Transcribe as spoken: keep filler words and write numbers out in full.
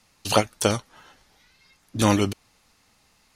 Vrachta dans le